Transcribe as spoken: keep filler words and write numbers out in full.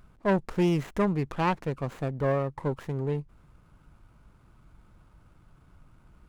"Oh, please, don't be practical," said Dora coaxingly.